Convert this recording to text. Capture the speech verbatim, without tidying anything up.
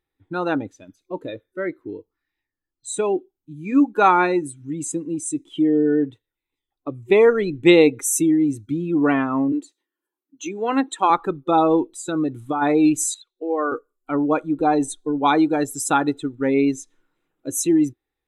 No, that makes sense. Okay, very cool. So you guys recently secured a very big Series B round. Do you want to talk about some advice or or what you guys or why you guys decided to raise a Series